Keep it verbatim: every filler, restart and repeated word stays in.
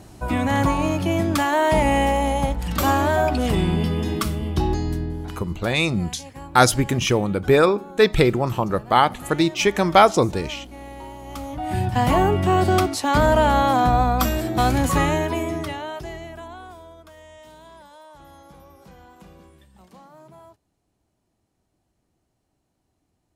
Complained. As we can show in the bill, they paid one hundred baht for the chicken basil dish.